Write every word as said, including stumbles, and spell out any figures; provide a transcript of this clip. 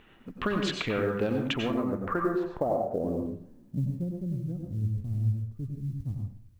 The prince carried them to one of the prettiest platforms and set them gently upon a cushioned top.